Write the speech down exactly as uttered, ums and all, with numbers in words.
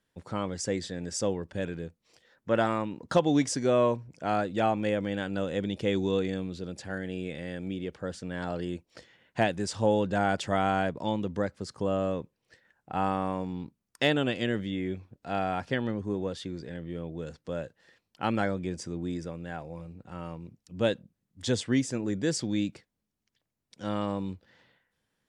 of conversation is so repetitive. But um, a couple weeks ago, uh, y'all may or may not know, Ebony K. Williams, an attorney and media personality, had this whole diatribe on The Breakfast Club um, and on an interview. Uh, I can't remember who it was she was interviewing with, but I'm not going to get into the weeds on that one. Um, but just recently this week, um,